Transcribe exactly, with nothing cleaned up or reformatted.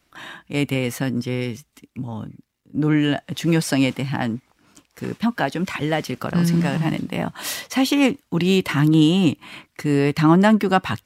대해서 이제 뭐 논란, 중요성에 대한 그 평가가 좀 달라질 거라고 음. 생각을 하는데요. 사실 우리 당이 그 당원 당규가 바뀌